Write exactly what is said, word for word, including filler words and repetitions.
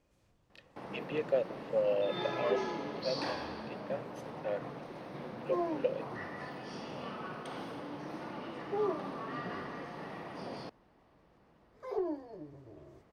Im Biergarten vor der Arbeit hört man den ganzen Tag Glocken läuten.